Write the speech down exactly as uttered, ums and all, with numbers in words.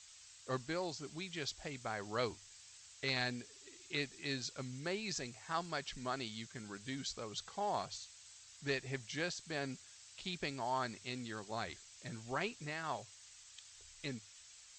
are bills that we just pay by rote. And it is amazing how much money you can reduce those costs that have just been keeping on in your life. And right now, in